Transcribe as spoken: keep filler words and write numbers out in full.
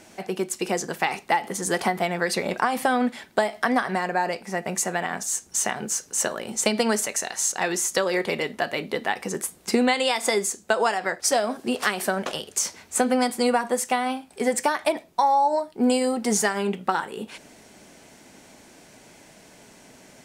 I think it's because of the fact that this is the tenth anniversary of iPhone, but I'm not mad about it because I think seven S sounds silly. Same thing with six S. I was still irritated that they did that because it's too many S's, but whatever. So, the iPhone eight. Something that's new about this guy is it's got an all new designed body.